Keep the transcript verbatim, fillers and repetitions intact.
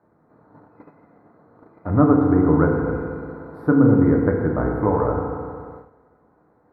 Another Tobago resident, similarly affected by flora,